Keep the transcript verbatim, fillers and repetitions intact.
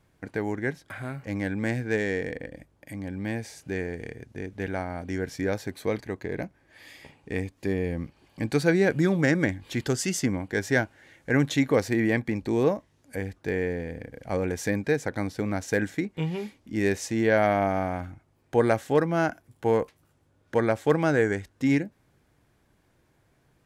Burgers, Ajá. en el mes de en el mes de, de, de la diversidad sexual, creo que era. Este, entonces había, vi un meme chistosísimo que decía, era un chico así bien pintudo, este, adolescente, sacándose una selfie, uh-huh. y decía, por la forma, por, por la forma de vestir